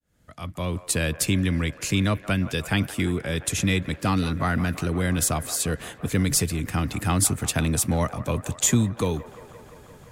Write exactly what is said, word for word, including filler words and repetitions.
About uh, Team Limerick clean-up, and uh, thank you uh, to Sinead McDonald, Environmental Awareness Officer with Limerick City and County Council, for telling us more about the To Go